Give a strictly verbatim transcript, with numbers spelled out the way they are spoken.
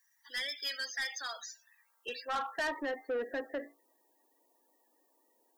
Many different setups, each one personal to the participant.